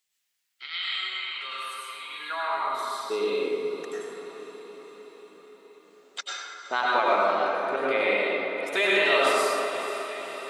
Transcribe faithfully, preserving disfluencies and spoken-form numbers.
Sí. Está de acuerdo. Creo que estoy entre dos.